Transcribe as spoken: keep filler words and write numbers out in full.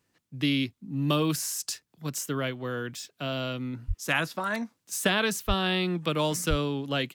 the most, what's the right word? Um, satisfying? Satisfying, but also like